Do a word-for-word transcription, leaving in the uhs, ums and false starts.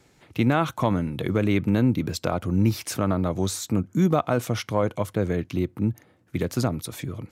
Die Nachkommen der Überlebenden, die bis dato nichts voneinander wussten und überall verstreut auf der Welt lebten, wieder zusammenzuführen.